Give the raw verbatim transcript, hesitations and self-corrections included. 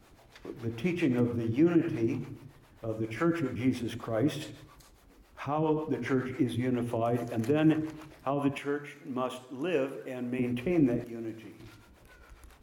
the teaching of the unity of the Church of Jesus Christ, how the church is unified, and then how the church must live and maintain that unity.